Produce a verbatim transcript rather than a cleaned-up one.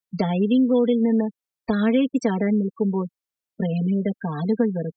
Diving ബോർഡിൽ നിന്ന് താഴേക്ക് ചാടാൻ നിൽക്കുമ്പോൾ പ്രേമയുടെ കാലുകൾ വിറച്ചു.